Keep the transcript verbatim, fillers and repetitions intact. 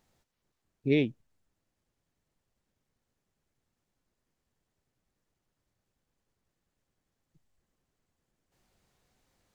اوكي.